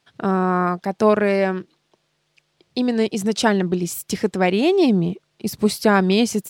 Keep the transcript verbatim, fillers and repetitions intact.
которые именно изначально были стихотворениями, и спустя месяц,